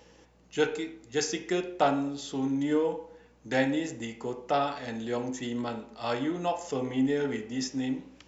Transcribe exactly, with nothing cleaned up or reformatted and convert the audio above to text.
Jessica Tan Soon Neo, Denis D'Cotta and Leong Chee Mun are you not familiar with these names